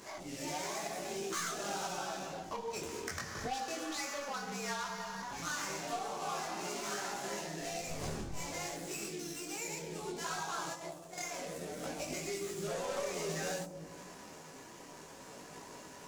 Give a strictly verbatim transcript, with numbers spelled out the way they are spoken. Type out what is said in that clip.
Okay. What is mitochondria? Mitochondria energy needed to the power cells. It is so